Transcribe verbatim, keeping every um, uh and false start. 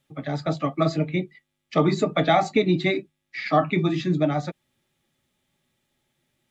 पचास का stop loss रखें। चौबीस सौ पचास के नीचे शॉर्ट की पोजीशंस बना सकते